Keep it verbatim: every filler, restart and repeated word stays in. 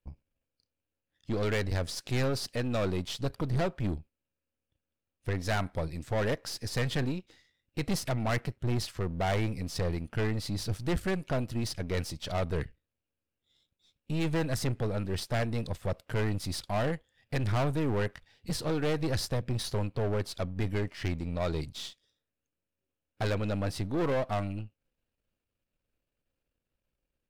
You already have skills and knowledge that could help you. For example, in Forex, essentially, it is a marketplace for buying and selling currencies of different countries against each other. Even a simple understanding of what currencies are and how they work is already a stepping stone towards a bigger trading knowledge. Alam mo naman siguro ang